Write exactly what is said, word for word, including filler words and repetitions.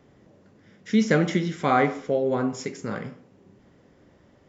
three seven three five four one six nine